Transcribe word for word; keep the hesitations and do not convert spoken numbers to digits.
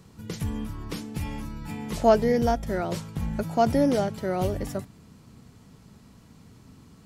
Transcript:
Quadrilateral. A quadrilateral is a